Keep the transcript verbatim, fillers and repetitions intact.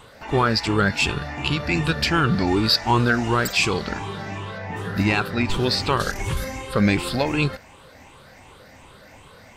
Clockwise direction, keeping the turn buoys on their right shoulder. The athletes will start from a floating